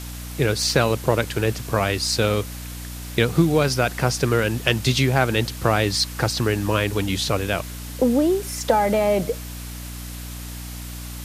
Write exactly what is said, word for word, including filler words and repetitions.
you know, sell a product to an enterprise. So, you know, who was that customer, and, and did you have an enterprise customer in mind when you started out? We started